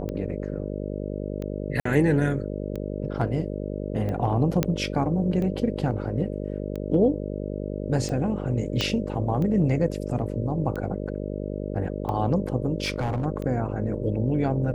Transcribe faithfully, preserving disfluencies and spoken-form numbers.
gerekiyor. Ya aynen abi. Hani e, anın tadını çıkarmam gerekirken hani o mesela hani işin tamamıyla negatif tarafından bakarak hani anın tadını çıkarmak veya hani olumlu yanları